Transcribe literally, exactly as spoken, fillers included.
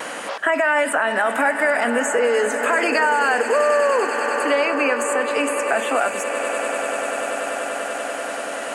Hi guys, I'm Elle Parker and this is Party God. Woo! Today we have such a special episode.